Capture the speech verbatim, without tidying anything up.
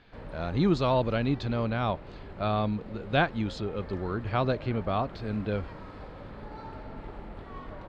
Uh, and he was all, but I need to know now um, th that use of, of the word, how that came about, and uh,